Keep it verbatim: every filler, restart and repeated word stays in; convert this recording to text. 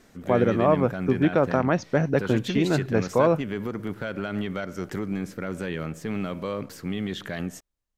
quadra nova, tu viu que ela tá mais perto da cantina da escola? Wybór był dla mnie bardzo trudnym, sprawdzającym, no bo w sumie mieszkańcy